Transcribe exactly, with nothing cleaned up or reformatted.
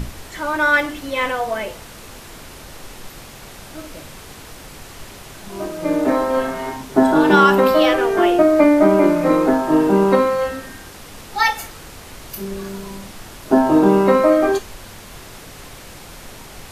Turn on piano light. Okay. Turn off piano light. What?